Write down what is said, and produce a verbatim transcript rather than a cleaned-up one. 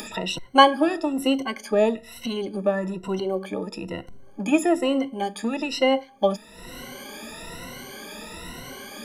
sprechen. Man hört und sieht aktuell viel über die Polynukleotide. Diese sind natürliche, aus